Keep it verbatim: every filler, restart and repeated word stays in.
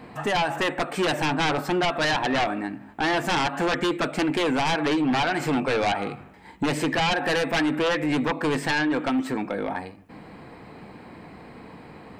आस्ते आस्ते पखी असां खां रुसंदा पिया हलिया वञनि ऐं असां हथ वठी पखियुनि खे ज़हर ॾेई मारणु शुरू कयो आहे या शिकार करे पंहिंजे पेट जी बुख विसाइण जो कमु शुरू कयो आहे।